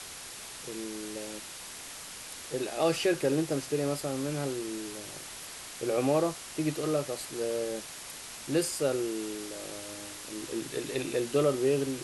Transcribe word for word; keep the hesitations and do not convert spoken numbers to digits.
ال اه الشركه اللي انت مشتري مثلا منها العماره تيجي تقول لك اصل لسه الدولار بيغلي